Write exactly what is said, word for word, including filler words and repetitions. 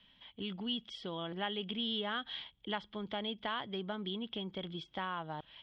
il guizzo, l'allegria, la spontaneità dei bambini che intervistava.